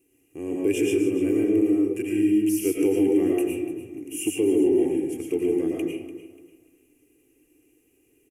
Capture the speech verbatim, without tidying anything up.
беше с рамене на три световни банки, супер огромни световни банки.